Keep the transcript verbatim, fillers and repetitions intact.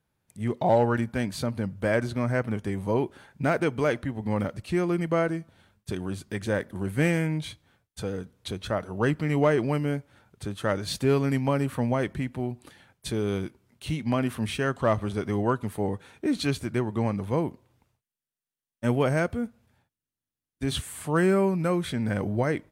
you already think something bad is going to happen if they vote. Not that black people are going out to kill anybody, to re- exact revenge, to to try to rape any white women, to try to steal any money from white people, to keep money from sharecroppers that they were working for. It's just that they were going to vote. And what happened? This frail notion that white